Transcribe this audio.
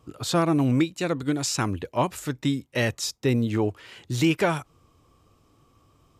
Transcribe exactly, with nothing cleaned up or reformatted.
Og så er der nogle medier, der begynder at samle det op, fordi at den jo ligger